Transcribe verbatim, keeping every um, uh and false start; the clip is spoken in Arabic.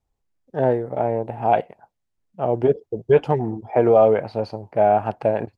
ايوه ايوه، دي حقيقة. او بيت بيتهم حلو قوي اساسا، ك حتى